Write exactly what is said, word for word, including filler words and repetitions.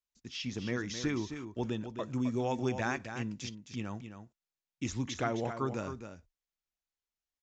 that she's a Mary, she's a Mary Sue. Sue. Well, then well, do we go all the way back, back and just, you know, you know, is Luke Skywalker, Skywalker the, the